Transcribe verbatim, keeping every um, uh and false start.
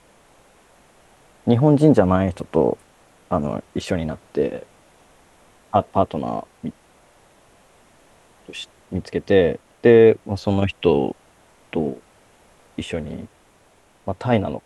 日本人じゃない人と、あの、一緒になって、あ、パートナー見し見つけて、で、まあ、その人と一緒に、まあ、タイなの